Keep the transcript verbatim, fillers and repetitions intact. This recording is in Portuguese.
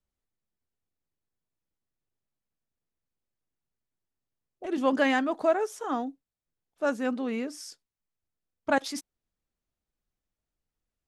Eles vão ganhar meu coração fazendo isso. Pra te...